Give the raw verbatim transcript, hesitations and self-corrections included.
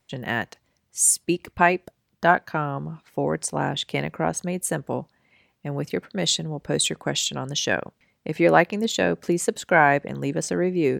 at speakpipe.com forward slash Canicross Made Simple, and with your permission, we'll post your question on the show. If you're liking the show, please subscribe and leave us a review